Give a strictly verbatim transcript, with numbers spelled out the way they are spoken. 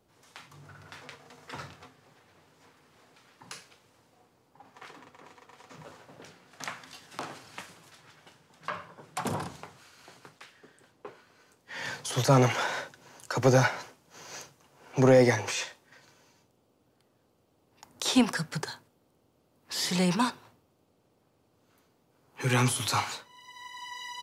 Sultanım, kapıda. Buraya gelmiş. Kim kapıda? Süleyman mı? Hürrem Sultan.